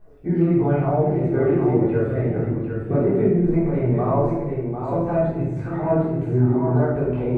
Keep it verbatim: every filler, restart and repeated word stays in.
Usually going home is very easy with your finger, but if you're using a mouse, sometimes it's hard to replicate